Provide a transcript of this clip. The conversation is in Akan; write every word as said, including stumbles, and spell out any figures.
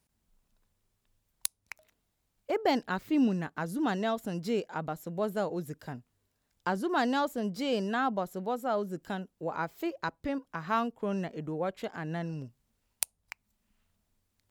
Eben afe mu na Azumah Nelson gyee abasobɔsɛ a odzi kan. Azumah Nelson gyee n'abasobɔsɛ a odzi kan wɔ afe apem ahankron na aduɔwɔtwe anan mu.